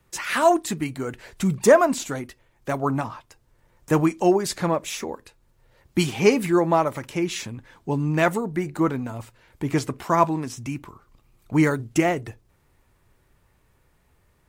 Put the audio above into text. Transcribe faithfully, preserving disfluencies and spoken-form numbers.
how to be good, to demonstrate that we're not, that we always come up short. Behavioral modification will never be good enough because the problem is deeper. We are dead.